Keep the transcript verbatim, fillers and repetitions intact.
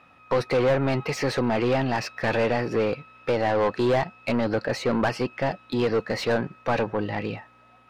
Posteriormente se sumarían las carreras de Pedagogía en Educación Básica y Educación Parvularia.